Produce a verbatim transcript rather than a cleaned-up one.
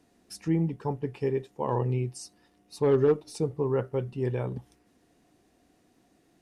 extremely complicated for our needs, so I wrote a simple wrapper D L L.